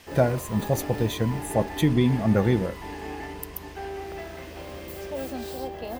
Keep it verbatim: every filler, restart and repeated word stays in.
metals and transportation for tubing on the river.